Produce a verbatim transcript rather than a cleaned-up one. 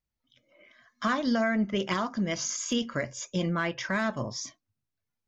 I learned the alchemist's secrets in my travels.